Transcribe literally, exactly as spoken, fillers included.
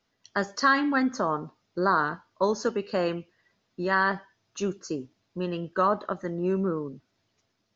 As time went on, La also became Ya-Djuhty, meaning God of the New Moon.